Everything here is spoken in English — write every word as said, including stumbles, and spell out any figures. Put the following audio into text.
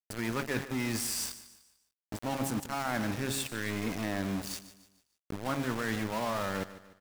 As we look at these moments in time in history and wonder where you are,